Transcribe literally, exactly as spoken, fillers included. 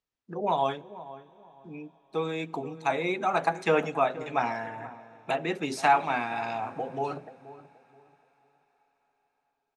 Đúng rồi. Ừm, tôi cũng thấy đó là cách chơi như vậy, nhưng mà bạn biết vì sao mà bộ môn